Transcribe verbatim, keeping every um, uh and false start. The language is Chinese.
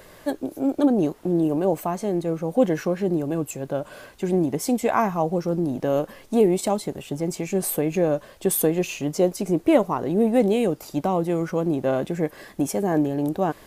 那那么你你有没有发现，就是说，或者说是你有没有觉得，就是你的兴趣爱好或者说你的业余消遣的时间，其实随着就随着时间进行变化的？因为因为你也有提到，就是说你的就是你现在的年龄段，